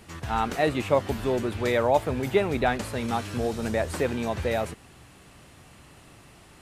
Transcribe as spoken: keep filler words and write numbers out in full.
Um, as your shock absorbers wear off, and we generally don't see much more than about seventy odd thousand.